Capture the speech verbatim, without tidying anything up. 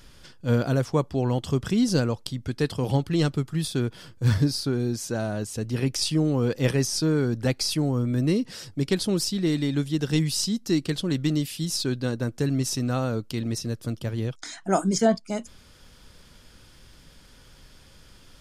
Euh, à la fois pour l'entreprise, alors qui peut-être remplit un peu plus euh, ce, sa, sa direction euh, R S E d'action euh, menée, mais quels sont aussi les, les leviers de réussite et quels sont les bénéfices d'un, d'un tel mécénat euh, qu'est le mécénat de fin de carrière ? Alors, mécénat de